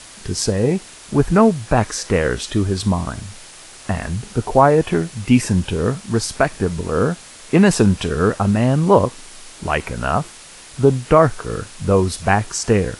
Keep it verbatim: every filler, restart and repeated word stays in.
to say, with no backstairs to his mind, and the quieter, decenter, respectabler, innocenter a man looked, like enough, the darker those backstairs.